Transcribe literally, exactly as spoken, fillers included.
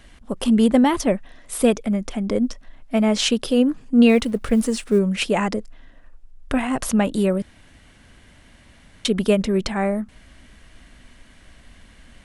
"What can be the matter?" said an attendant, and as she came near to the prince's room, she added, "Perhaps my ear." She began to retire.